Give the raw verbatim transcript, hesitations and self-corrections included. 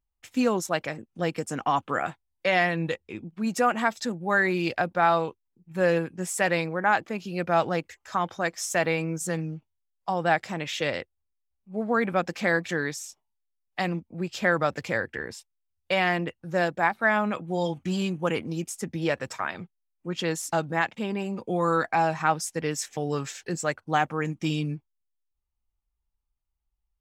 feels like a like it's an opera, and we don't have to worry about the the setting. We're not thinking about like complex settings and all that kind of shit. We're worried about the characters, and we care about the characters, and the background will be what it needs to be at the time, which is a matte painting or a house that is full of is like labyrinthine